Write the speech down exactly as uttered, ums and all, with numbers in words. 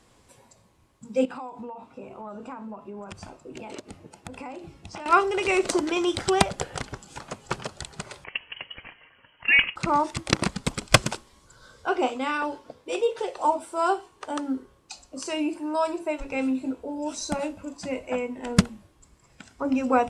they can't block it, or they can block your website, but yeah. Okay, so I'm going to go to miniclip dot com. Okay, now, miniclip offer, um, so you can log your favourite game, and you can also put it in, um, on your website.